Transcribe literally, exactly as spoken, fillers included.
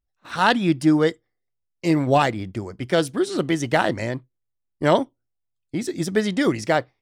how do you do it, and why do you do it? Because Bruce is a busy guy, man. You know, he's a, he's a busy dude. He's got